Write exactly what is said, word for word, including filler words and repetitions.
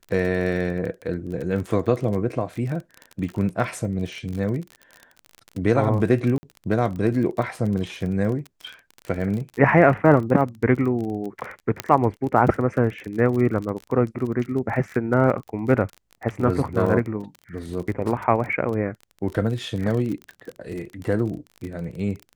آه ال- الانفرادات لما بيطلع فيها بيكون احسن من الشناوي. بيلعب اه، برجله بيلعب برجله احسن من الشناوي. فاهمني؟ دي حقيقة فعلا بيلعب برجله، بتطلع مظبوطة، عكس مثلا الشناوي لما الكرة تجيله برجله بحس إنها قنبلة، بحس إنها سخنة على بالظبط، رجله، بالظبط. بيطلعها وحشة أوي يعني. وكمان الشناوي جاله يعني ايه